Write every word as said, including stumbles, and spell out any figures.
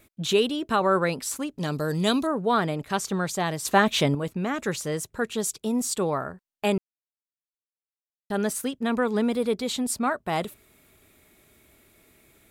J D Power ranks Sleep Number number one in customer satisfaction with mattresses purchased in-store. And on the Sleep Number limited edition smart bed.